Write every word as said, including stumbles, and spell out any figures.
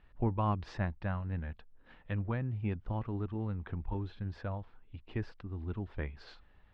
Poor Bob sat down in it, and when he had thought a little and composed himself, he kissed the little face.